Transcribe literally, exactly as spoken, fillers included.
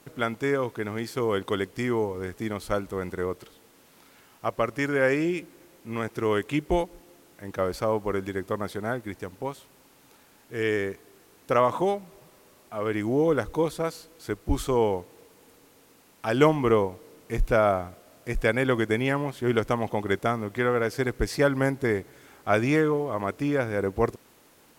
Planteos que nos hizo el colectivo Destino Salto, entre otros. A partir de ahí, nuestro equipo, encabezado por el director nacional, Cristian Poz, eh, trabajó, averiguó las cosas, se puso al hombro esta, este anhelo que teníamos y hoy lo estamos concretando. Quiero agradecer especialmente a Diego, a Matías de Aeropuerto